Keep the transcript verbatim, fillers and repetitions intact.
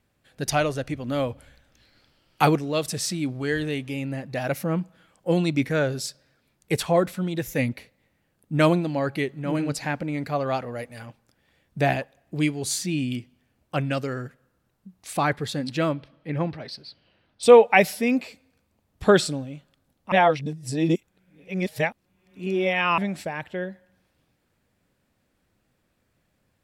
the titles that people know, I would love to see where they gain that data from, only because it's hard for me to think, knowing the market, knowing mm-hmm. what's happening in Colorado right now, that we will see another five percent jump in home prices. So I think, personally, yeah, having factor